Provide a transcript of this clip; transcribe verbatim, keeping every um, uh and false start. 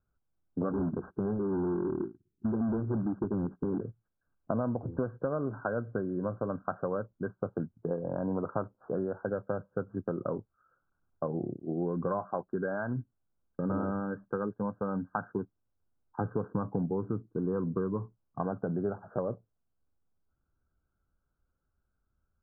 جرب اشتغل جنب واحد بيشوفه مشكلة. انا ب- كنت بشتغل حاجات زي مثلا حشوات لسه في البدايه، يعني ما دخلتش اي حاجه فيها سيرجيكال او او جراحه وكده يعني. اه. فانا اشتغلت مثلا حشوه حشوه اسمها كومبوزيت اللي هي البيضه. عملت قبل كده حشوات.